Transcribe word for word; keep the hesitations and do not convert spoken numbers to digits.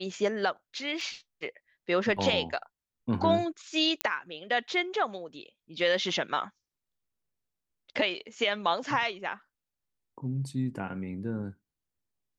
一些冷知识，比如说这个、哦嗯、公鸡打鸣的真正目的，你觉得是什么？可以先盲猜一下。公鸡打鸣的